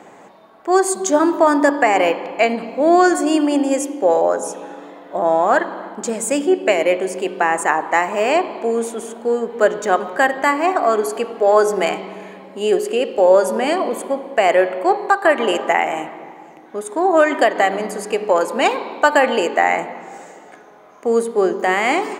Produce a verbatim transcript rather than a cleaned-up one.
Puss jump on the parrot and holds him in his paws. और जैसे ही parrot उसके पास आता है, पुस उसको ऊपर जंप करता है और उसके पॉज में ये उसके पॉज में उसको पैरेट को पकड़ लेता है, उसको होल्ड करता है, मीन्स उसके पॉज में पकड़ लेता है। पुस बोलता है